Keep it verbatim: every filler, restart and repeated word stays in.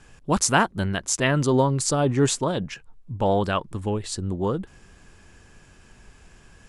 "What's that, then, that stands alongside your sledge?" bawled out the voice in the wood.